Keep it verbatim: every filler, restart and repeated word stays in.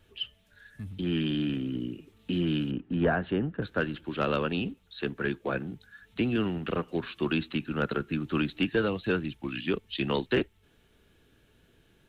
Mm-hmm. I, i, i hi ha gent que està disposada a venir sempre i quan tingui un recurs turístic i un atractiu turístic a la seva disposició. Si no el té,